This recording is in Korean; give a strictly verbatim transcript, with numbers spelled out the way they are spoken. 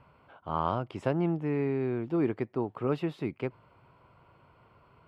아, 기사님들도 이렇게 또 그러실 수 있겠